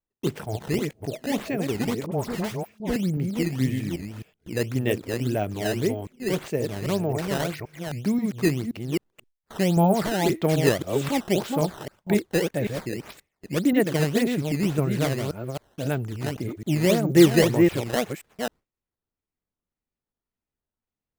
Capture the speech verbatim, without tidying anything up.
étranglé pour conserver l'étranglement et limiter l'usure. La dinette ou lame enlevée possède un emmanchage douille chimique qu'on mange est en bois à cent pour cent P E F. La dinette enlevée s'utilise dans le jardin. La lame du bouquet ouvert désherbe en surface